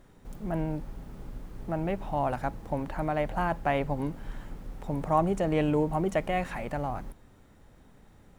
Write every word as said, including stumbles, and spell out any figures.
มันมันไม่พอหรอกครับผมทำอะไรพลาดไปผมผมพร้อมที่จะเรียนรู้พร้อมที่จะแก้ไขตลอด